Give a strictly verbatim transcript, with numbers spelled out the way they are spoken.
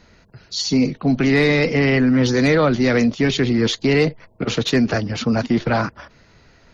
Sí, cumpliré el mes de enero, el día veintiocho, si Dios quiere, los ochenta años, una cifra